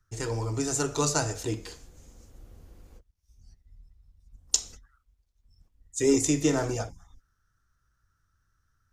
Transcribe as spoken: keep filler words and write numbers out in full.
Viste, como que empieza a hacer cosas de freak. Sí, sí, tiene amiga.